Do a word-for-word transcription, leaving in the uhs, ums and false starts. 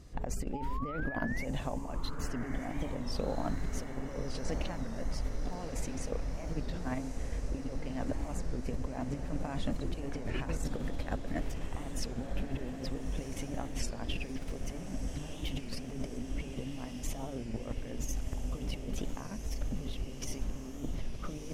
as to if they're granted, how much is to be granted, and so on. So it was just a cabinet policy. So every time we're looking at the possibility of granting compassionate gratuity, it has to go to cabinet. And so what we're doing is we're placing it on statutory footing, introducing the Daily Paid and Minor Salary Workers Gratuity Act, which basically creates